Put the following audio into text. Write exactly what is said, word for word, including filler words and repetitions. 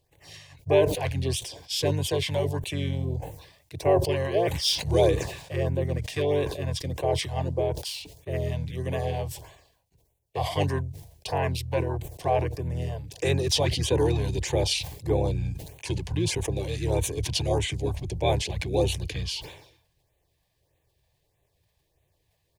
But I can just send the session over to Guitar Player X. Right. And they're going to kill it, and it's going to cost you a hundred bucks, and you're going to have a hundred times better product in the end. And it's like you said earlier, the trust going to the producer from the, you know, if, if it's an artist you've worked with a bunch, like it was in the case